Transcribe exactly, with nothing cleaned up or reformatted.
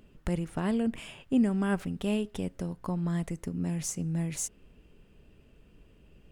περιβάλλον είναι ο Marvin Gaye και το κομμάτι του Mercy Mercy.